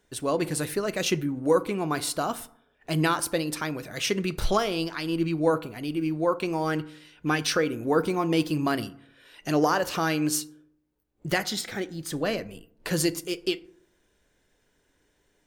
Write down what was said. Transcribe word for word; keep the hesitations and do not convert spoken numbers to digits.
as well, because I feel like I should be working on my stuff and not spending time with her. I shouldn't be playing. I need to be working. I need to be working on my trading, working on making money. And a lot of times that just kind of eats away at me because it's, it, it,